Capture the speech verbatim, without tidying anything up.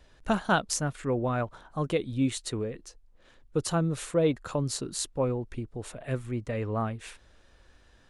Perhaps after a while I'll get used to it, but I'm afraid concerts spoil people for everyday life.